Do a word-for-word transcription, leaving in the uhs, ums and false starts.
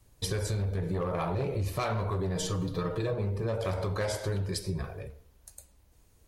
Somministrazione per via orale, il farmaco viene assorbito rapidamente dal tratto gastrointestinale.